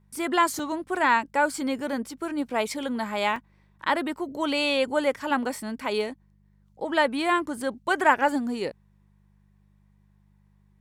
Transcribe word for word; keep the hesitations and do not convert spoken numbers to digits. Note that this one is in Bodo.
जेब्ला सुबुंफोरा गावसिनि गोरोन्थिफोरनिफ्राय सोलोंनो हाया आरो बेखौ गले गले खालामगासिनो थायो, अब्ला बेयो आंखौ जोबोद रागा जोंहोयो।